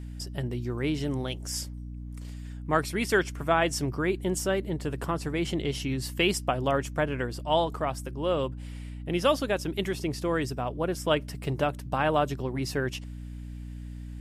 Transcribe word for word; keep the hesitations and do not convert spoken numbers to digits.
and the Eurasian lynx. Mark's research provides some great insight into the conservation issues faced by large predators all across the globe, and he's also got some interesting stories about what it's like to conduct biological research